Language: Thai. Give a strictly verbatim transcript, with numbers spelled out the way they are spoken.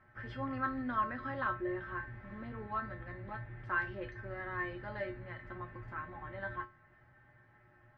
คือช่วงนี้มันนอนไม่ค่อยหลับเลยค่ะไม่รู้ว่าเหมือนกันว่าสาเหตุคืออะไรก็เลยเนี่ยจะมาปรึกษาหมอเนี่ยแหละค่ะ